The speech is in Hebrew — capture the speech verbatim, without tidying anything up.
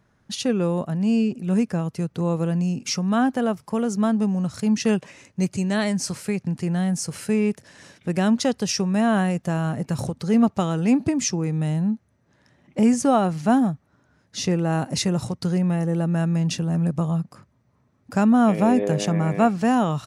שלו, אני לא הכרתי אותו, אבל אני שומעת עליו כל הזמן במונחים של נתינה אינסופית, נתינה אינסופית, וגם כשאתה שומע את, ה, את החותרים הפרלימפיים שהוא אימן, איזו אהבה של, ה, של החותרים האלה למאמן שלהם לברק. כמה אהבה הייתה שם, אהבה והערכה.